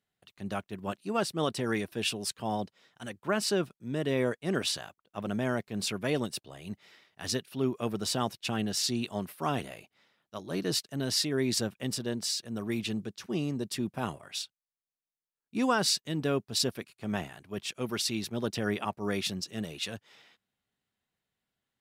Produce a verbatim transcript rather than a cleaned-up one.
It conducted what U S military officials called an aggressive mid-air intercept of an American surveillance plane as it flew over the South China Sea on Friday, the latest in a series of incidents in the region between the two powers. U S Indo-Pacific Command, which oversees military operations in Asia,